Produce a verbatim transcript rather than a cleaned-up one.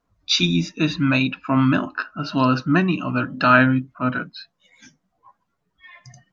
Cheese is made from milk, as well as many other dairy products.